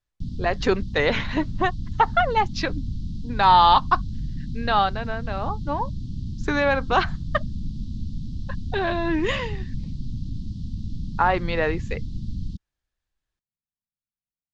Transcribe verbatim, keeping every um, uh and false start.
La chunté. La chun... No, no, no, no, no, no. Sí, de verdad. Ay, mira, dice,